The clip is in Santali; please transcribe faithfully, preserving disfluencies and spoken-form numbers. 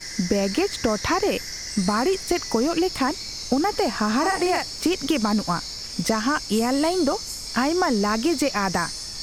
ᱵᱮᱜᱮᱡ ᱴᱚᱴᱷᱟᱨᱮ ᱵᱟᱹᱲᱤᱡ ᱥᱮᱫ ᱠᱚᱭᱚᱜ ᱞᱮᱠᱷᱟᱱ ᱚᱱᱟᱛᱮ ᱦᱟᱦᱟᱲᱟᱜ ᱨᱮᱭᱟᱜ ᱪᱮᱫ ᱜᱮ ᱵᱟᱹᱱᱩᱜᱼᱟ ᱡᱟᱦᱟᱸ ᱮᱭᱟᱨᱞᱟᱭᱤᱱ ᱫᱚ ᱟᱭᱢᱟ ᱞᱟᱜᱮᱡᱽᱼᱮ ᱟᱫᱟ ᱾